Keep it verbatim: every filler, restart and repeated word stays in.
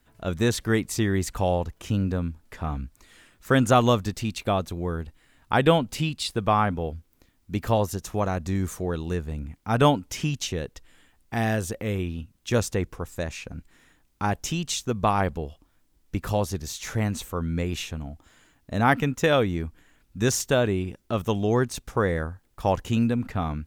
of this great series called Kingdom Come. Friends, I love to teach God's Word. I don't teach the Bible because it's what I do for a living. I don't teach it as a just a profession. I teach the Bible because it is transformational. And I can tell you, this study of the Lord's Prayer called Kingdom Come